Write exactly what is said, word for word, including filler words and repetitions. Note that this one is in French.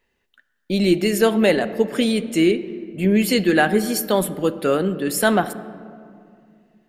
Il est désormais la propriété du musée de la Résistance bretonne de Saint-Martin.